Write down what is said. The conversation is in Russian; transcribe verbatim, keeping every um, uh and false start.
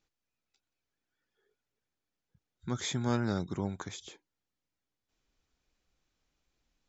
максимальная громкость